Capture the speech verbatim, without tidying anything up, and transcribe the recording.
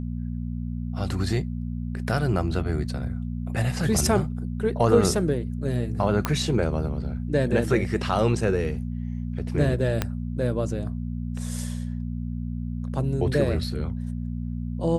아 누구지? 그 다른 남자 배우 있잖아요. 벤 애플렉 크리스찬 맞나? 크리, 어, 크리스찬 베일. 네, 네. 아 맞아 크리스찬 베일 맞아 맞아. 네, 네, 넷플릭이 네. 그 다음 세대 배트맨. 네네 네, 네 맞아요. 어떻게 봤는데 보셨어요? 어